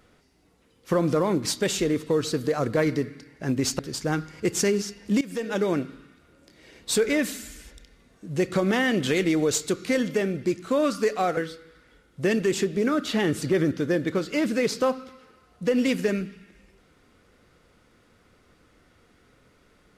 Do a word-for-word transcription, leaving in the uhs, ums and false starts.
from the wrong, especially, of course, if they are guided and they study Islam. It says, leave them alone. So if the command really was to kill them because they are, then there should be no chance given to them, because if they stop, then leave them